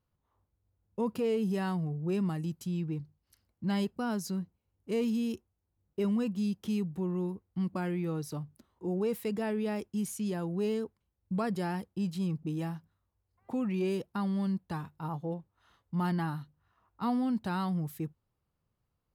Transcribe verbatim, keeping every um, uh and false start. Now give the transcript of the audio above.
oke ehi ahụ wee malite iwe. N'ikpeazụ, ehi enweghị ike iburu mkparị ọzọ. O wee fegharịa isi ya wee gbajaa iji mkpi ya kụrie anwụnta ahụ, mana anwụnta ahụ fepụrụ.